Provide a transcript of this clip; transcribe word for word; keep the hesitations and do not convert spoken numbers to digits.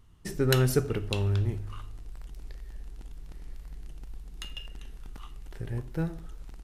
Листите да не са препълнени. Трета.